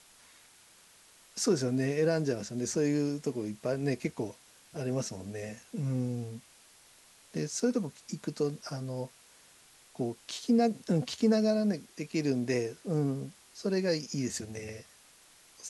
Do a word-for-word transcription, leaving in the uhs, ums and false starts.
そうですよね。選んじゃいますよね。そういうとこいっぱいね、結構ありますもんね。うん。で、そういうとこ行くと、あの、こう、聞きな、うん、聞きながらね、できるんで、うん、それがいいですよね。